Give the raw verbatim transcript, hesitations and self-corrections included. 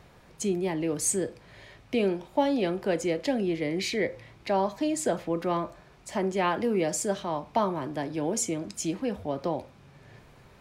纪念六四，并欢迎各界正义人士着黑色服装参加六月四号傍晚的游行集会活动。